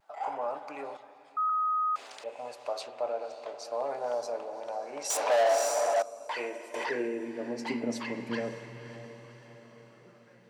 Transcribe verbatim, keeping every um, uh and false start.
como amplio, ya con espacio para las personas, había buena vista, eh, eh, digamos que el transporte era